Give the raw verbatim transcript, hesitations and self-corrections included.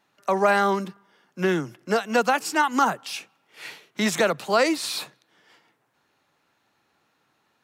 around noon. No, no, that's not much. He's got a place.